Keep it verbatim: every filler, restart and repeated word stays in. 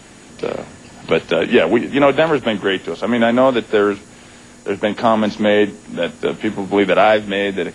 Uh, but, uh, yeah, we, you know, Denver's been great to us. I mean, I know that there's there's been comments made that uh, people believe that I've made that